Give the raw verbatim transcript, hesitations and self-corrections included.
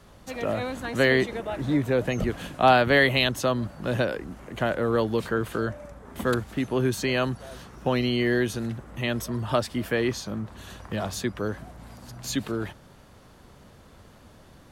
It was nice very, to meet you. Good luck. You too. Thank you. Uh, very handsome, uh, kind of a real looker for for people who see him. Pointy ears and handsome husky face, and yeah, super, super.